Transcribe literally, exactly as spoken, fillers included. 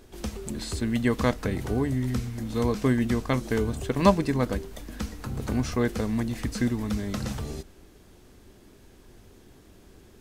с видеокартой, ой, золотой видеокартой у вас все равно будет лагать, потому что это модифицированная игра.